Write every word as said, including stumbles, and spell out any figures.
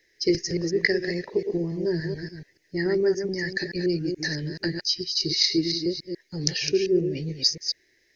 keretse ngo bigaragaye ko uwo mwana yaba amaze imyaka irenga itanu acikishije amashuri y'ubumenyi gusa